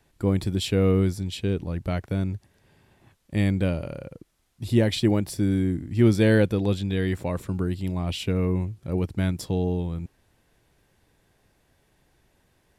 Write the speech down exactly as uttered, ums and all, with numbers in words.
going to the shows and shit like back then. And uh, he actually went to, he was there at the legendary Far From Breaking last show uh, with Mental. And